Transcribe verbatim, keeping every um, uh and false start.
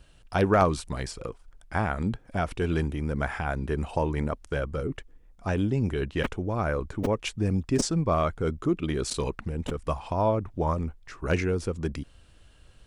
I roused myself, and, after lending them a hand in hauling up their boat, I lingered yet a while to watch them disembark a goodly assortment of the hard-won treasures of the deep.